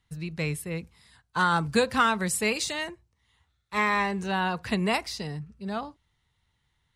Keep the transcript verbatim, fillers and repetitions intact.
Be basic. Um, good conversation and uh, connection, you know.